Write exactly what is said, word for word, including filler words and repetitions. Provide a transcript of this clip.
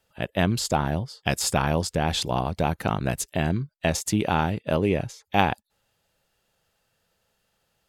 at mstiles at stiles dash law dot com. That's M S T I L E S at